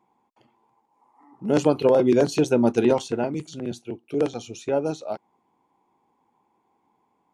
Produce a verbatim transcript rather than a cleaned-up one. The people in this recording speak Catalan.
No es van trobar evidències de materials ceràmics ni estructures associades a aquest.